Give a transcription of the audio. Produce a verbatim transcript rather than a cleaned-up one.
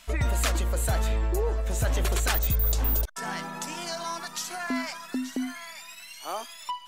Versace, Versace, Versace, Versace. Deal on the track. Huh?